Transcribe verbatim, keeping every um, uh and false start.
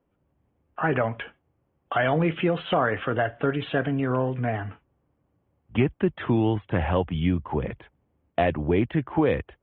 I don't. I only feel sorry for that thirty-seven-year-old man. Get the tools to help you quit at wait to quit